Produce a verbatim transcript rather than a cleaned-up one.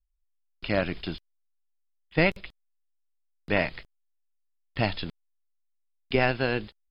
characters. Fact, back, pattern, gathered,